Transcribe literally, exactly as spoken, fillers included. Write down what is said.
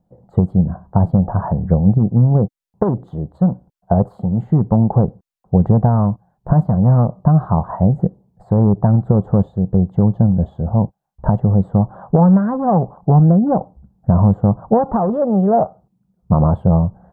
最近呢、啊，发现他很容易因为被指正而情绪崩溃。我知道他想要当好孩子，所以当做错事被纠正的时候，他就会说我哪有，我没有，然后说我讨厌你了。妈妈说